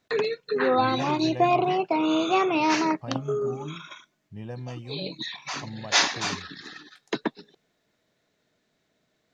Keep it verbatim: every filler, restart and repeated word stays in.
பைங்கூழ் நிலைமையும் அம்மட்டே.